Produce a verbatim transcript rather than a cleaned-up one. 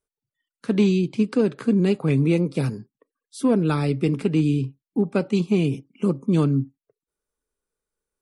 คดีที่เกิดขึ้นในแขวงเวียงจันทน์ส่วนหลายเป็นคดีอุบัติเหตุรถยนต์